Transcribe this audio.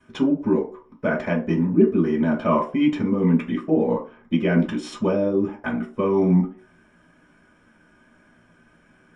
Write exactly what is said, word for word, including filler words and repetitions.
The little brook that had been rippling at our feet a moment before began to swell and foam